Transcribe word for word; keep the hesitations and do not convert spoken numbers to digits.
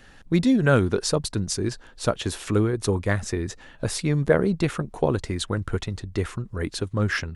We do know that substances, such as fluids or gases, assume very different qualities when put into different rates of motion.